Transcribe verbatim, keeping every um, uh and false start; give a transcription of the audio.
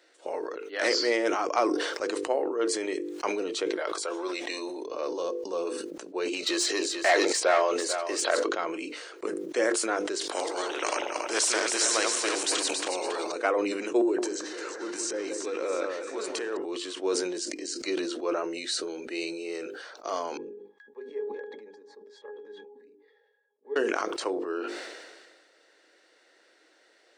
Paul Rudd. Yes. Man, I, I like if Paul Rudd's in it, I'm gonna check it out because I really do uh, love love the way he just his, his acting his, style and his, his type of comedy. But that's not this Paul Rudd at all. That's not this like film Paul Rudd. Like I don't even know what to what to say. But uh, it wasn't terrible. It just wasn't as as good as what I'm used to him being in. Um, but yeah, we have to get into so the start of this movie. We're in October.